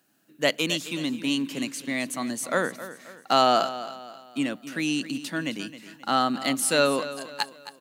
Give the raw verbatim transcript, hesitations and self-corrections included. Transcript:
that any human being can experience on this earth, uh, you know, pre-eternity. Um, and so